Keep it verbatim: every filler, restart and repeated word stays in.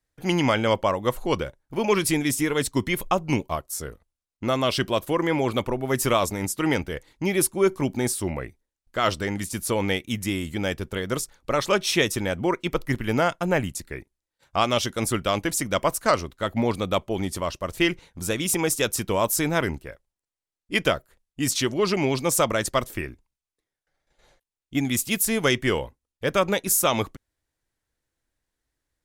минимального порога входа. Вы можете инвестировать, купив одну акцию. На нашей платформе можно пробовать разные инструменты, не рискуя крупной суммой. Каждая инвестиционная идея United Traders прошла тщательный отбор и подкреплена аналитикой. А наши консультанты всегда подскажут, как можно дополнить ваш портфель в зависимости от ситуации на рынке. Итак, из чего же можно собрать портфель? Инвестиции в ай пи о – это одна из самых